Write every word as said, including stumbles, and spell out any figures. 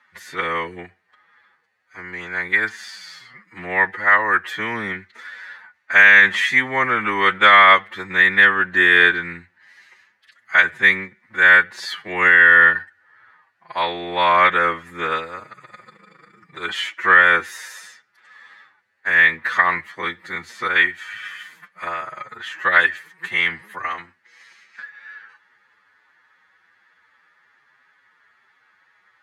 So, I mean, I guess more power to him. And she wanted to adopt, and they never did. And I think that's where a lot of the the stress and conflict and safe uh, strife came from.